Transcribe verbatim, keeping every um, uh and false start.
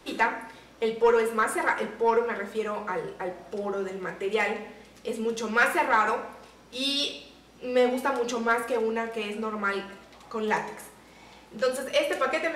El poro es más cerrado, el poro me refiero al, al poro del material, es mucho más cerrado y me gusta mucho más que una que es normal con látex. Entonces este paquete